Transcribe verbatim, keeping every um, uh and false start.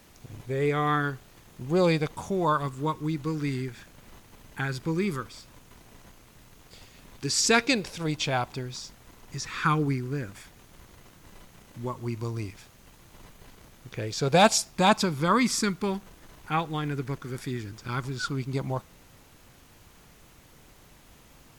They are really the core of what we believe as believers. The second three chapters is how we live what we believe. Okay, so that's that's a very simple outline of the book of Ephesians. Obviously, we can get more